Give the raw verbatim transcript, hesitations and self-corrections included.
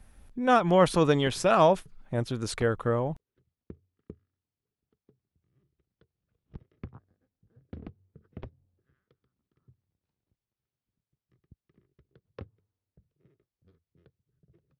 "Not more so than yourself," answered the Scarecrow.